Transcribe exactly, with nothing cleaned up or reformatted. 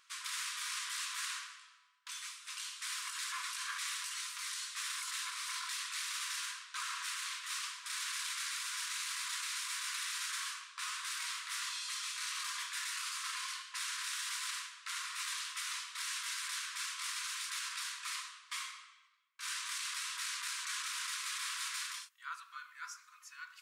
Also beim ersten Konzert, ich